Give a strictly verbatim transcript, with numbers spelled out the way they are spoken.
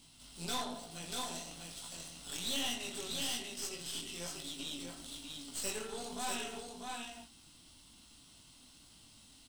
Non, mais non, mais rien n'est donné, c'est l'écriture divine. C'est le bon vin, le bon vin.